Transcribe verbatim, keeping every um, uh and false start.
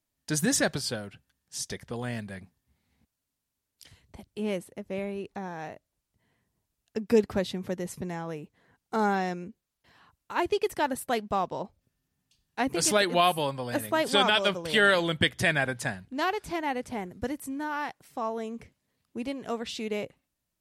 Does this episode stick the landing? That is a very uh, a good question for this finale. Um, I think it's got a slight bobble. I think a slight it's, wobble in the landing. A slight so not the, the pure landing. Olympic ten out of ten. Not a ten out of ten, but it's not falling. We didn't overshoot it.